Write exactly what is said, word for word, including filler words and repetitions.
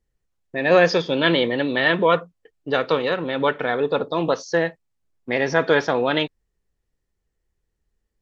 मैंने तो ऐसा सुना नहीं। मैंने मैं बहुत जाता हूँ यार, मैं बहुत ट्रैवल करता हूँ बस से। मेरे साथ तो ऐसा हुआ नहीं।